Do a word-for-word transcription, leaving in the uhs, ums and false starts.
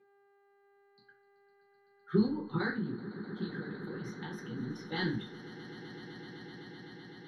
Who are you? He heard a voice asking in Spanish.